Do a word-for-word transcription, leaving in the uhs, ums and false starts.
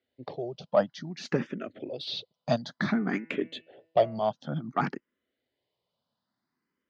Anchored by George Stephanopoulos and co-anchored by Martha Raddatz.